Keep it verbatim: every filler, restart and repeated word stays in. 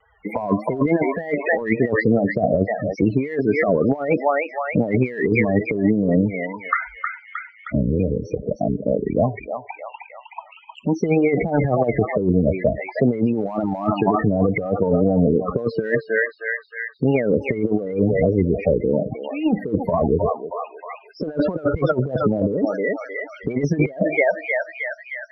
fog fading effect, or you can have something like solid. See, here is a solid white, right here is my cerulean. And there we go. And so you kind of have like a fading effect. So maybe you want a monster to come out of dark or one a little closer. And you have it fade away as you just fade away. You can fade fog with it. So that's what a pixel depth mode is. It is a depth.